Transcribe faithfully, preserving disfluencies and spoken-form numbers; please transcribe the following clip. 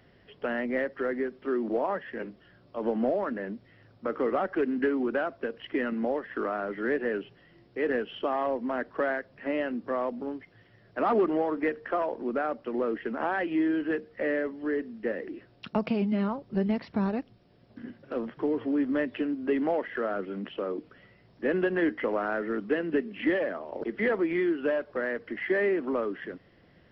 thing after I get through washing of a morning, because I couldn't do without that skin moisturizer. It has, it has solved my cracked hand problems, and I wouldn't want to get caught without the lotion. I use it every day. Okay, now the next product. Of course, we've mentioned the moisturizing soap, then the neutralizer, then the gel. If you ever use that for aftershave lotion,